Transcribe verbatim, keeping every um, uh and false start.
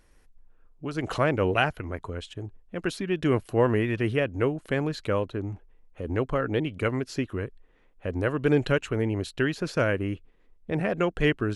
was inclined to laugh at my question, and proceeded to inform me that he had no family skeleton, had no part in any government secret, had never been in touch with any mysterious society, and had no papers